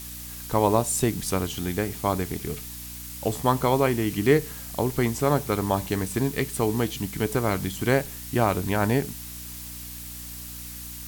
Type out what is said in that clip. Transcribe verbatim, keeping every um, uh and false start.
Kavala Segmis aracılığıyla ifade veriyorum. Osman Kavala ile ilgili Avrupa İnsan Hakları Mahkemesi'nin ek savunma için hükümete verdiği süre yarın yani